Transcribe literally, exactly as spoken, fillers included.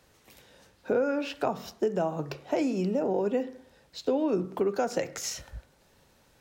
Hør skafte dag, hele året, stå opp klokka seks.